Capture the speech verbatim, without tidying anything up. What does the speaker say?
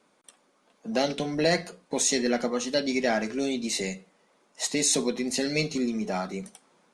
Danton Black possiede la capacità di creare cloni di sé stesso potenzialmente illimitati.